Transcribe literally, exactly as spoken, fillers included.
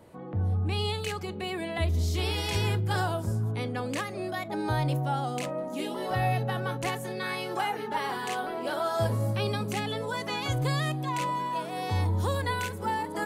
Me and you could be relationship goals, and don't nothing but the money for you. Worry about my past and I ain't worried about yours. Ain't no telling where this could go. Yeah. Who knows what the